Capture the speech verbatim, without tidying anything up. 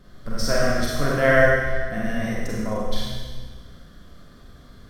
But instead we just put it there and then hit demote.